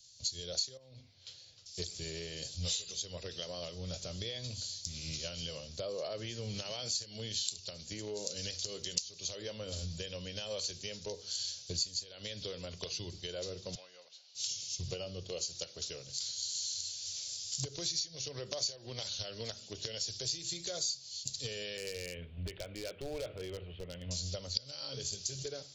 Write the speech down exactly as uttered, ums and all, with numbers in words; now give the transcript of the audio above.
consideración. Este, nosotros hemos reclamado algunas también y han levantado. Ha habido un avance muy sustantivo en esto que nosotros habíamos denominado hace tiempo el sinceramiento del Mercosur, que era ver cómo íbamos superando todas estas cuestiones. Después hicimos un repaso a algunas, algunas cuestiones específicas eh, de candidaturas de diversos organismos internacionales, etcétera.